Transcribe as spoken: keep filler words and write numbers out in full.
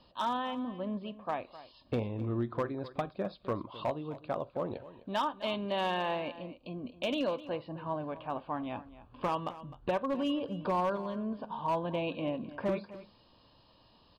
I'm Lindsay Price. And we're recording this podcast from Hollywood, California. Not in, uh, in, in any old place in Hollywood, California. From Beverly Garland's Holiday Inn. Craig,